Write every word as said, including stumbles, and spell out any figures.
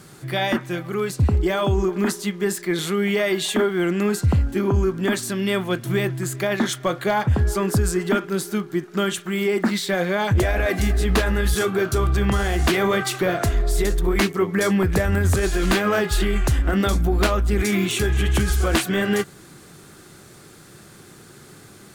Какая-то грусть, я улыбнусь тебе, скажу, я еще вернусь. Ты улыбнешься мне в ответ и скажешь пока. Солнце зайдет, наступит ночь, приедешь, ага. Я ради тебя на все готов, ты моя девочка. Все твои проблемы для нас это мелочи. Она в бухгалтере, еще чуть-чуть спортсмены.